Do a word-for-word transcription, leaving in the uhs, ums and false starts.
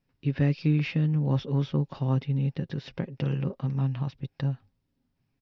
Evacuation was also coordinated to spread the load among hospitals.